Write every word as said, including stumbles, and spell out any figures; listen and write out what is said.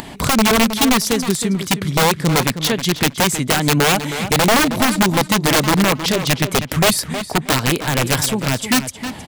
Premium qui ne cesse de se multiplier comme avec ChatGPT ces derniers mois et de nombreuses nouveautés de l'abonnement ChatGPT Plus comparé à la version gratuite